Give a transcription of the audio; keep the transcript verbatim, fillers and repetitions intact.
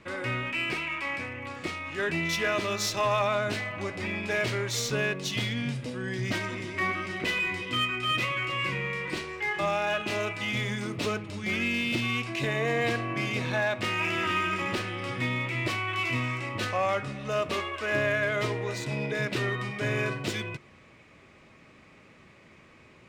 Your jealous heart would never set you free. I love you, but we can't be happy. Our love affair was never meant to be.